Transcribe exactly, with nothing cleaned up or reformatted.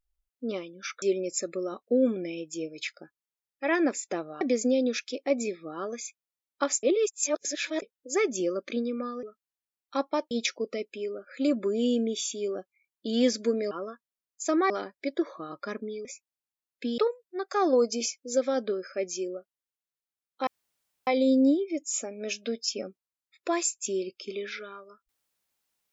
Нянюшка. Дельница была умная девочка. Рано вставала, без нянюшки одевалась, а встретились за швы, за дело принимала, а печку топила, хлебы месила, избу мела, сама петуха кормилась, потом на колодезь за водой ходила. А, а ленивица, между тем, в постельке лежала.